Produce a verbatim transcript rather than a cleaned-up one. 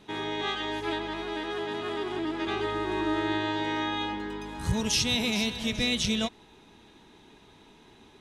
خورشید که به جلو